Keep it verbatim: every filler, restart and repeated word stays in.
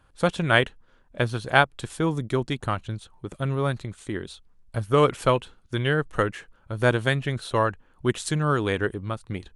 such a night as was apt to fill the guilty conscience with unrelenting fears, as though it felt the near approach of that avenging sword which sooner or later it must meet.